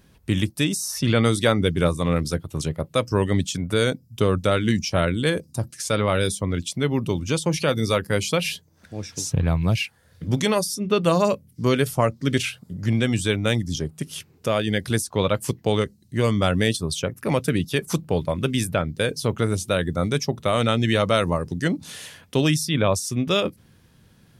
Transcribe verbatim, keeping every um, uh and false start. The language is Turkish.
Birlikteyiz. İlhan Özgen de birazdan aramıza katılacak. Hatta program içinde dörderli, üçerli taktiksel varyasyonlar içinde burada olacağız. Hoş geldiniz arkadaşlar. Hoş bulduk. Selamlar. Bugün aslında daha böyle farklı bir gündem üzerinden gidecektik. Daha yine klasik olarak futbola yön vermeye çalışacaktık. Ama tabii ki futboldan da bizden de Sokrates dergiden de çok daha önemli bir haber var bugün. Dolayısıyla aslında